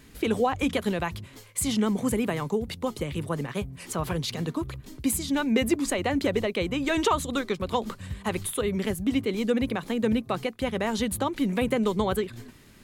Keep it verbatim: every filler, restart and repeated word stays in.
Phil Roy et Catherine Levac. Si je nomme Rosalie Vaillancourt puis pas Pierre-Yves Roy Desmarais, ça va faire une chicane de couple. Puis si je nomme Mehdi Boussaïdan puis Abed Al-Qaïdé, il y a une chance sur deux que je me trompe. Avec tout ça, il me reste Billy Tellier, Dominique Martin, Dominique Paquette, Pierre Hébert, J'ai du temps puis une vingtaine d'autres noms à dire.